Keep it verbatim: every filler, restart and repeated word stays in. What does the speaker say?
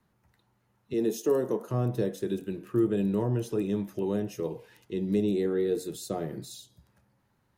In historical context, it has been proven enormously influential in many areas of science.